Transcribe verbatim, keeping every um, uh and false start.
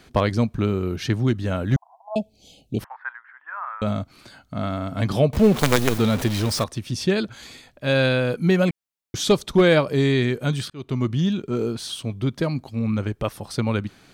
Par exemple, chez vous, eh bien, Luc, le français Luc Julia, un, un, un grand ponte, on va dire, de l'intelligence artificielle. Euh, mais malgré tout, software et industrie automobile euh, sont deux termes qu'on n'avait pas forcément l'habitude